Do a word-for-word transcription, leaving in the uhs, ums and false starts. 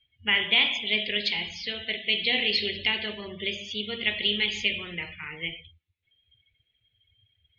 Valdez retrocesso per peggior risultato complessivo tra prima e seconda fase.